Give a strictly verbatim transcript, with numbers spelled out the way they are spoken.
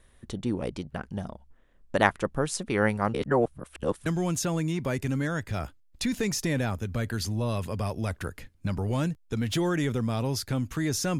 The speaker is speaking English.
to do I did not know. But after persevering on it, number one selling e-bike in America. Two things stand out that bikers love about Lectric. Number one, the majority of their models come pre-assembled.